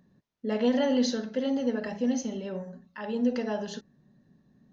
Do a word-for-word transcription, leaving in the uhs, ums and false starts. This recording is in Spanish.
La guerra le sorprende de vacaciones en León, habiendo quedado suspendido